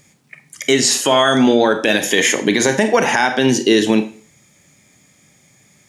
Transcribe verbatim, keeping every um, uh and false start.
is far more beneficial, because I think what happens is when